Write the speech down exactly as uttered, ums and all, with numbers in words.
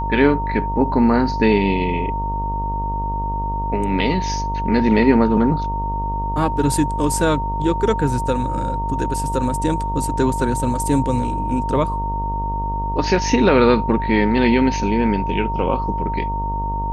Creo que poco más de un mes, un mes y medio más o menos. Ah, pero sí, o sea, yo creo que has de estar, ma- tú debes estar más tiempo, o sea, te gustaría estar más tiempo en el, en el trabajo. O sea, sí, la verdad, porque mira, yo me salí de mi anterior trabajo porque